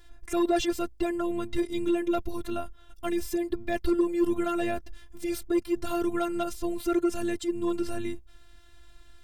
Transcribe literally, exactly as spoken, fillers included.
चौदाशे सत्त्याण्णव मध्ये इंग्लंडला पोहोचला आणि सेंट बॅथोलोम्यू रुग्णालयात वीस पैकी दहा रुग्णांना संसर्ग झाल्याची नोंद झाली.